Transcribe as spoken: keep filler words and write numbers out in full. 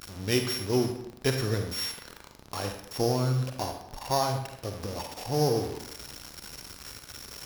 makes no difference. I formed a part of the whole.